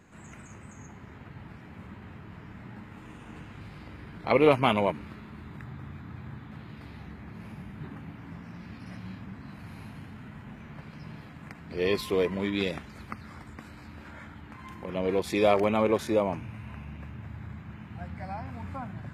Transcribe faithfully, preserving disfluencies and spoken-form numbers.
Abre las manos, vamos. Eso es, muy bien. Buena velocidad, buena velocidad, vamos.